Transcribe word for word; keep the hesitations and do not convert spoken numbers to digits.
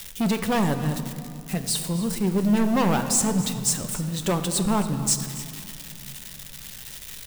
He declared that henceforth he would no more absent himself from his daughter's apartments.